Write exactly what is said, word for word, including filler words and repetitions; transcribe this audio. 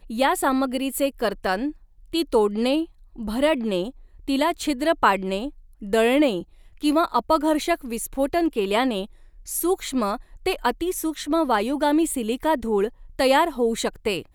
या सामग्रीचे कर्तन, ती तोडणे, भरडणे, तिला छिद्र पाडणे, दळणे किंवा अपघर्षक विस्फोटन केल्याने सूक्ष्म ते अतिसूक्ष्म वायुगामी सिलिका धूळ तयार होऊ शकते.